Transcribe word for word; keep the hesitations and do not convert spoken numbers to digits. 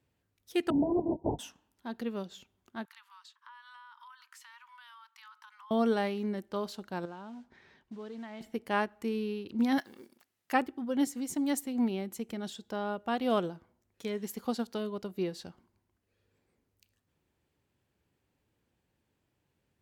Και το μόνο δικό σου. Ακριβώς. Ακριβώς. Αλλά όλοι ξέρουμε ότι όταν όλα είναι τόσο καλά, μπορεί να έρθει κάτι, μια, κάτι που μπορεί να συμβεί σε μια στιγμή, έτσι, και να σου τα πάρει όλα. Και δυστυχώς αυτό εγώ το βίωσα.